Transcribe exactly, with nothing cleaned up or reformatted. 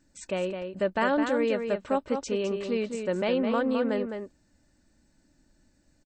The boundary of the property includes the main monument,